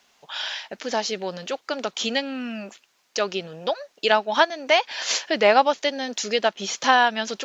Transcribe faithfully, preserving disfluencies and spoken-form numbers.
에프 사십오는 조금 더 기능적인 운동이라고 하는데 내가 봤을 때는 두 개 다 비슷하면서